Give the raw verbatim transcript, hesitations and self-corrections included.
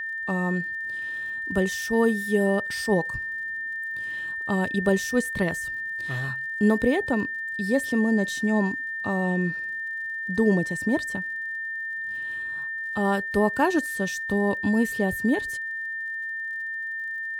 э, большой э, шок э, и большой стресс. Ага. Но при этом, если мы начнем э, думать о смерти, э, то окажется, что мысли о смерти